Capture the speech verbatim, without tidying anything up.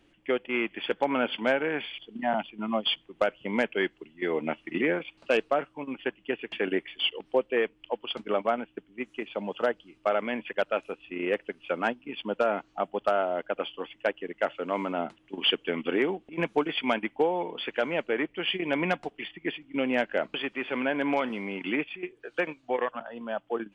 και ότι τις επόμενες μέρες, σε μια συνεννόηση που υπάρχει με το Υπουργείο Ναυτιλίας, θα υπάρχουν θετικές εξελίξεις. Οπότε, όπως αντιλαμβάνεστε, επειδή και η Σαμοθράκη παραμένει σε κατάσταση έκτακτης ανάγκης μετά από τα καταστροφικά καιρικά φαινόμενα του Σεπτεμβρίου, είναι πολύ σημαντικό σε καμία περίπτωση να μην αποκλειστεί και συγκοινωνιακά. Ζητήσαμε να είναι μόνιμη η λύση. Δεν μπορώ να είμαι απόλυτα